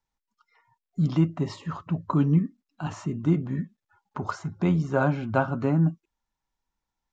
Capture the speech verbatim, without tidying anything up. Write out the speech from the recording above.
Il était surtout connu à ses débuts pour ses paysages d'Ardenne.